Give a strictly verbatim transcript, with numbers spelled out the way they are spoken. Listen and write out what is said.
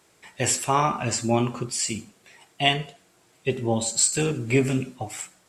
As far as one could see, and it was still given off.